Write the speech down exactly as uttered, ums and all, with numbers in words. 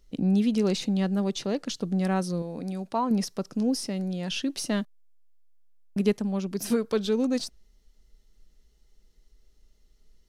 Не видела еще ни одного человека, чтобы ни разу не упал, не споткнулся, не ошибся. Где-то, может быть, свою поджелудочную.